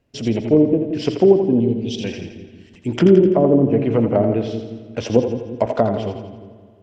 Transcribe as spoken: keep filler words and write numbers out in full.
has been appointed to support the new administration, including Alderman Jackie van Brandes as Whip of Council.